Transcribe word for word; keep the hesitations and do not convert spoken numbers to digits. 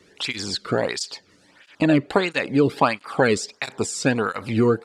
Jesus Christ. And I pray that you'll find Christ at the center of your